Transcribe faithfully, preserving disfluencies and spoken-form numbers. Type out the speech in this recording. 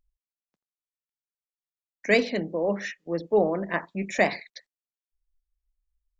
Drakenborch was born at Utrecht.